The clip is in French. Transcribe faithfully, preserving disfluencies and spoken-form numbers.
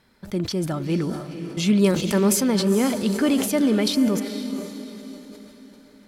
certaines pièces d'un vélo. Julien est un ancien ingénieur et collectionne les machines dans